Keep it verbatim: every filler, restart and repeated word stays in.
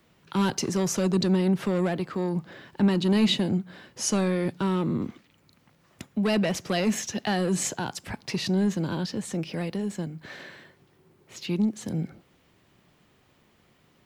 art is also the domain for radical imagination. So um, we're best placed as arts practitioners and artists and curators and students and